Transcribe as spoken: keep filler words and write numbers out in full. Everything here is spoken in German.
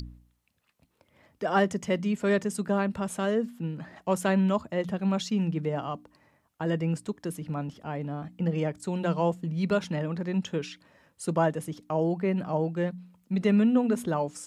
Der alte Teddy feuerte sogar ein paar Salven aus seinem noch älteren Maschinengewehr ab. Allerdings duckte sich manch einer, in Reaktion darauf lieber schnell unter den Tisch, sobald er sich Auge in Auge mit der Mündung des Laufs